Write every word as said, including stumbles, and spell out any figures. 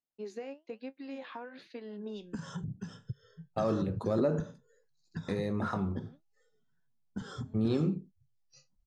ازاي تجيب لي حرف الميم؟ هقول لك ولد. إيه محمد. ميم.